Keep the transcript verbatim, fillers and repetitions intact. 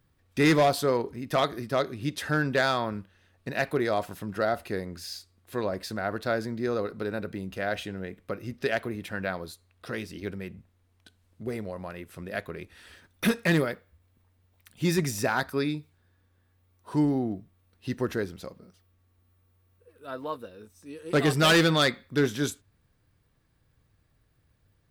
Dave also, he talked, he talked, he turned down an equity offer from DraftKings for like some advertising deal, but it ended up being cash. You know, make, but he, the equity he turned down was crazy. He would have made way more money from the equity. Anyway, he's exactly who he portrays himself as. I love that. It's, like, it's not even like there's just